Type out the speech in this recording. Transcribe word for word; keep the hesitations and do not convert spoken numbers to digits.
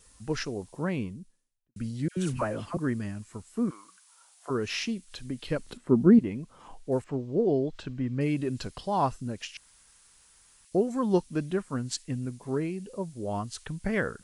bushel of grain to be used by a hungry man for food, for a sheep to be kept for breeding, or for wool to be made into cloth next year. Overlook the difference in the grade of wants compared.